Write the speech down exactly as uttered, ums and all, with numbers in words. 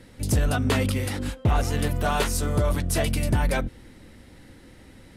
till I make it. Positive thoughts are overtaken, I got